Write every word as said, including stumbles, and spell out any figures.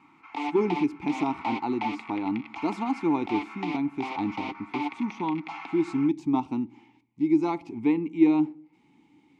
Fröhliches Pessach an alle, die es feiern. Das war's für heute. Vielen Dank fürs Einschalten, fürs Zuschauen, fürs Mitmachen. Wie gesagt, wenn ihr